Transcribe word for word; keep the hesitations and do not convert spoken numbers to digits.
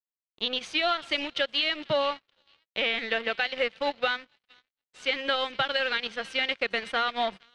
Inició hace mucho tiempo en los locales de FUCBAM, siendo un par de organizaciones que pensábamos